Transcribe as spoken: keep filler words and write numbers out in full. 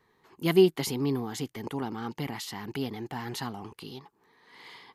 ja viittasi minua sitten tulemaan perässään pienempään salonkiin.